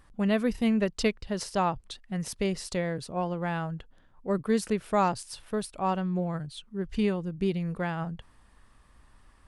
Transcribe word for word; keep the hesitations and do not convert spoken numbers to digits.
When everything that ticked has stopped, and space stares all around, or grisly frost's first autumn morns repeal the beating ground.